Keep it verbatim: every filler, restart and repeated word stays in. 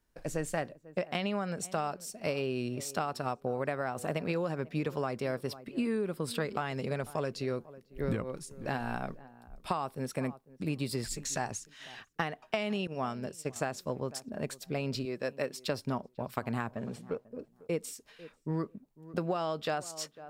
As I said, anyone that starts a startup or whatever else, I think we all have a beautiful idea of this beautiful straight line that you're going to follow to your, your yep. uh, path, and it's going to lead you to success. And anyone that's successful will explain to you that it's just not what fucking happens. It's the world just